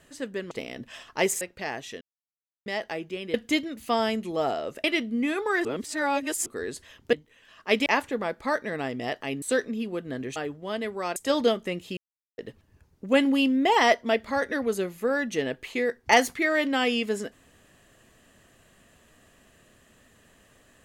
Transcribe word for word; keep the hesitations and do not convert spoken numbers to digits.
have been my stand. I sick passion. Met, I dated, but didn't find love. I dated numerous surrogates, but I did. After my partner and I met, I'm certain he wouldn't understand. I one erotic. Still don't think he would. When we met, my partner was a virgin, a pure, as pure and naive as an.